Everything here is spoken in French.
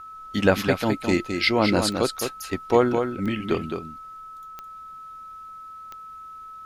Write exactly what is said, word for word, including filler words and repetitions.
Il a fréquenté Johanna Scott et Paul Muldoon.